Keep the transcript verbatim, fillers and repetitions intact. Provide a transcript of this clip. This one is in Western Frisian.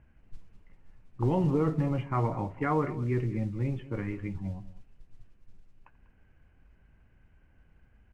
Guon wurknimmers hawwe al fjouwer jier gjin loonsferheging hân.